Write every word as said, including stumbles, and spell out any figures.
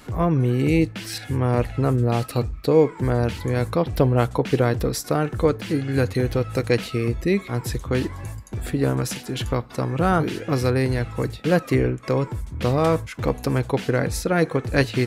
amit már nem láthattok, mert mivel kaptam rá copyright strike-ot, így letiltottak egy hétig. Látszik, hogy figyelmeztetést kaptam rá. Az a lényeg, hogy letiltottak, és kaptam egy copyright strike-ot, egy hét